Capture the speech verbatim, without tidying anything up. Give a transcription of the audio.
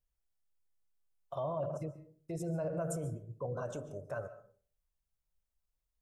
哦，就就是那那些员工他就不干了。